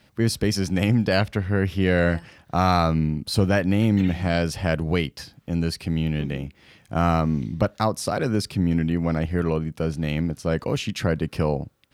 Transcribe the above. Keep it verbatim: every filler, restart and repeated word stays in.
We have spaces named after her here. Yeah. Um, so that name has had weight in this community. Um, but outside of this community, when I hear Lolita's name, it's like, oh, she tried to kill